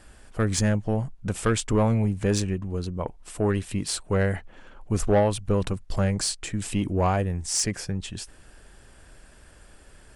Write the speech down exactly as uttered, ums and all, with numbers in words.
For example, the first dwelling we visited was about forty feet square, with walls built of planks two feet wide and six inches.